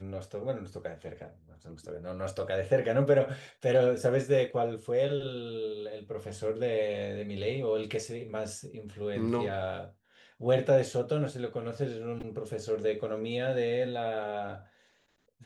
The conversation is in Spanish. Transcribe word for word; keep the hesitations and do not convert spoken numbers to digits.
nos toca, bueno, nos toca de cerca, nos toca, no nos toca de cerca, ¿no? Pero, pero ¿sabes de cuál fue el, el profesor de, de Milei o el que se más influencia? No. Huerta de Soto, no sé si lo conoces, es un profesor de economía de la